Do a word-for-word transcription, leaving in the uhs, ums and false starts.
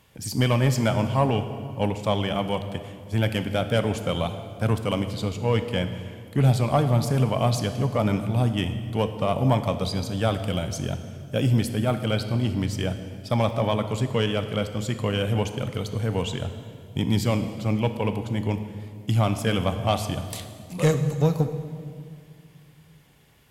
Siis meillä on ensinnä on halu ollut sallia abortti, ja sen jälkeen pitää perustella, perustella, miksi se olisi oikein. Kyllähän se on aivan selvä asia, että jokainen laji tuottaa oman kaltaisiansa jälkeläisiä, ja ihmisten jälkeläiset on ihmisiä, samalla tavalla kuin sikojen jälkeläiset on sikoja ja hevosten jälkeläiset on hevosia. Niin, niin se, on, se on loppujen lopuksi niin kuin ihan selvä asia. Voiko